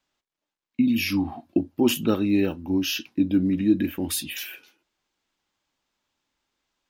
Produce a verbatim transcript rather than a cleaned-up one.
Il joue au poste d'arrière gauche et de milieu défensif.